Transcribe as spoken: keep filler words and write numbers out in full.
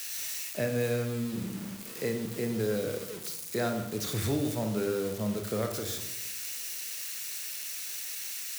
En um, in, in de, ja, het gevoel van de, van de karakters